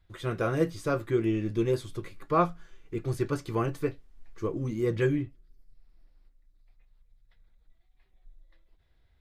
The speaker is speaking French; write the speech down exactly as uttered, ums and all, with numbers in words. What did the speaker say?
Donc sur internet, ils savent que les, les données sont stockées quelque part et qu'on sait pas ce qui va en être fait. Tu vois, où il y a déjà eu.